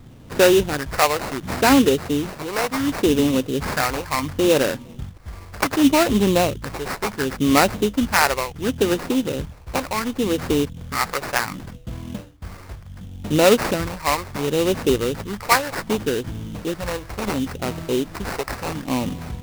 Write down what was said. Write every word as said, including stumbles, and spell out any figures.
show you how to troubleshoot sound issues you may be receiving with your Sony home theater. It's important to note that the speakers must be compatible with the receiver in order to receive proper sound. Most Sony home theater receivers require speakers with an impedance of eight to sixteen ohms.